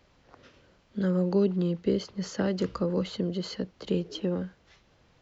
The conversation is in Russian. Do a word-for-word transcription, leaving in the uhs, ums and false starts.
новогодние песни садика восемьдесят третьего